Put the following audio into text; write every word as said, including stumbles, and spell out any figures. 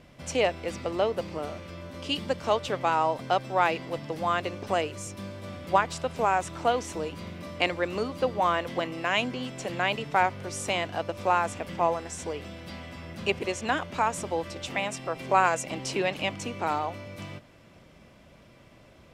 Tip is below the plug. Keep the culture vial upright with the wand in place. Watch the flies closely and remove the wand when ninety to ninety-five percent of the flies have fallen asleep. If it is not possible to transfer flies into an empty vial,